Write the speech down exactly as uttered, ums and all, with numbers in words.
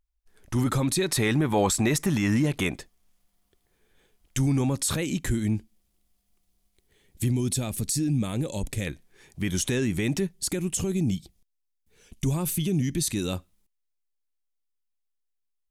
Du vil komme til at tale med vores næste ledige agent. Du er nummer tre i køen. Vi modtager for tiden mange opkald. Vil du stadig vente, skal du trykke ni. Du har fire nye beskeder.